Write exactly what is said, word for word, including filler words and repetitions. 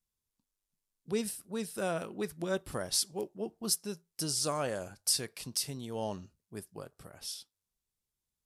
with with uh, with WordPress, what what was the desire to continue on with WordPress?